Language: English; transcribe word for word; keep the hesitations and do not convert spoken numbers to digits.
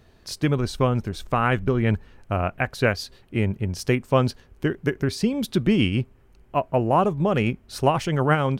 stimulus funds. There's five billion dollars uh, excess in, in state funds. There, there, there seems to be a, a lot of money sloshing around